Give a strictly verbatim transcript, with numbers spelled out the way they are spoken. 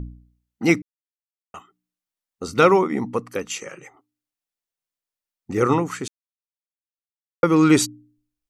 Ни здоровьем подкачали. Вернувшись, Павел лист